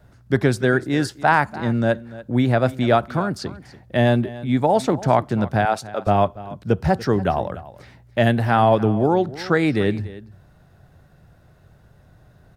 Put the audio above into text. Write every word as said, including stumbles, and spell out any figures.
because there is fact in that we have a fiat currency. And you've also talked in the past about the petrodollar and how the world traded